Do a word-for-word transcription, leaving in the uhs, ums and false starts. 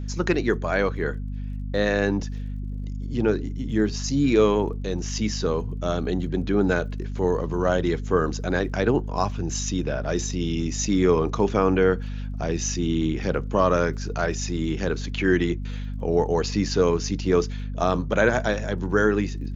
Just looking at your bio here, and you know, you're C E O and C I S O, um, and you've been doing that for a variety of firms. And I, I don't often see that. I see C E O and co-founder, I see head of products, I see head of security, or or C I S O, C T Os, um, but I, I, I rarely